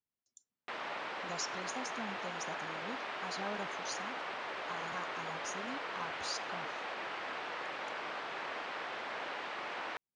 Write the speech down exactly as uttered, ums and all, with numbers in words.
Després d'estar un temps detingut, es va veure forçat a anar a l'exili a Pskov.